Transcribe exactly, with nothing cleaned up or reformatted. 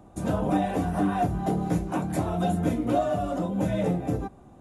Nowhere to hide.